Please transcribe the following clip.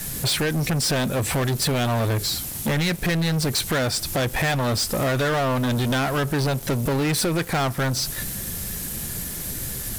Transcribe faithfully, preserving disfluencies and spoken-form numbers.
Written consent of forty-two Analytics. Any opinions expressed by panelists are their own and do not represent the beliefs of the conference